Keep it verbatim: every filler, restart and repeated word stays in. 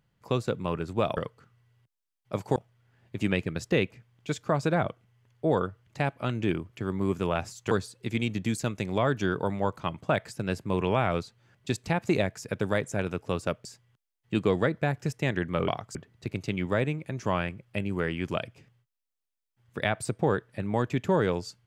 close-up mode as well. Of course, if you make a mistake, just cross it out, or tap undo to remove the last stroke. Of course, if you need to do something larger or more complex than this mode allows, just tap the X at the right side of the close-ups. You'll go right back to standard mode box to continue writing and drawing anywhere you'd like. For app support and more tutorials,